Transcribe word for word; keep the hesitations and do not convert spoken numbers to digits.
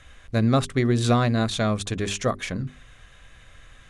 then must we resign ourselves to destruction?